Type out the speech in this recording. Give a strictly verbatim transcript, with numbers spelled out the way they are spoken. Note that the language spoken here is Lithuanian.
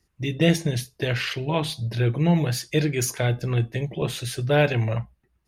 Didesnis tešlos drėgnumas irgi skatina tinklo susidarymą.